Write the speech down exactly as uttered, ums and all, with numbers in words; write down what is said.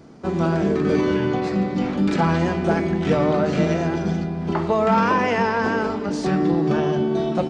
My ribbons, tying back your hair, for I am a simple man, a